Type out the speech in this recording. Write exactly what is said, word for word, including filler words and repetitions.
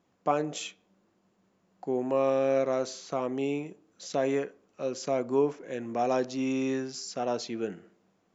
Punch Coomaraswamy Syed Alsagoff and Balaji Sadasivan